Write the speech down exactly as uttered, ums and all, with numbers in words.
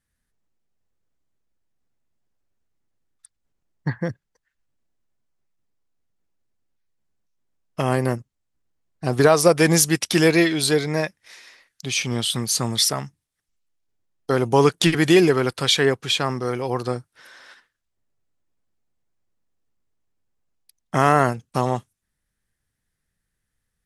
Aynen. Yani biraz da deniz bitkileri üzerine düşünüyorsun sanırsam. Böyle balık gibi değil de böyle taşa yapışan böyle orada. Ha, tamam.